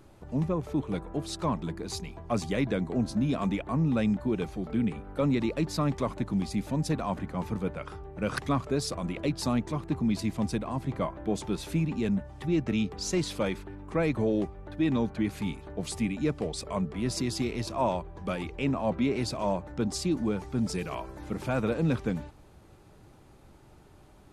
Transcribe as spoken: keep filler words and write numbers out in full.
onwelvoeglik of skadelik is nie. As jy dink ons nie aan die aanlyn kode voldoen nie, kan jy die Uitsaai Klagtekommissie van Suid-Afrika verwittig. Rig klagtes aan die Uitsaai Klagtekommissie van Suid-Afrika, posbus vier een twee drie ses vyf, Craig Hall twee nul twee vier, of stuur die e-pos aan b c c s a by n a b s a punt co punt z a. Vir verdere inligting